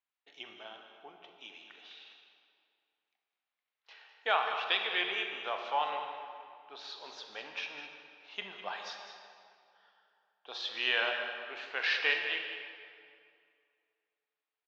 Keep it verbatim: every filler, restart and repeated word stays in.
immer und ewiglich. Ja, ich denke, wir leben davon, dass uns Menschen hinweisen, dass wir durch Verständigung